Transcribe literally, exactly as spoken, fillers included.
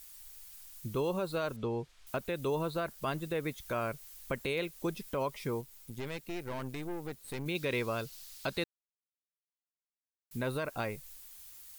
ਦੋ ਹਜ਼ਾਰ ਦੋ ਅਤੇ ਦੋ ਹਜ਼ਾਰ ਪੰਜ ਦੇ ਵਿਚਕਾਰ ਪਟੇਲ ਕੁਝ ਟਾਕ ਸ਼ੋਅ ਜਿਵੇਂ ਕਿ ਰੌਨਡਿਵੂ ਵਿਦ ਸਿਮੀ ਗਰੇਵਾਲ ਅਤੇ ਨਜ਼ਰ ਆਏ।